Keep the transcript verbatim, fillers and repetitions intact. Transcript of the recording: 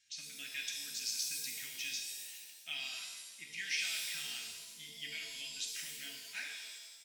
something like that towards his assistant coaches. Uh, if you're Shad Khan, you, you better blow this program. I,